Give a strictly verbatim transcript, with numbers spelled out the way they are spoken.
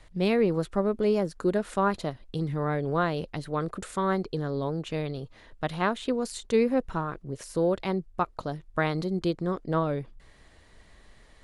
Mary was probably as good a fighter in her own way as one could find in a long journey, but how she was to do her part with sword and buckler Brandon did not know.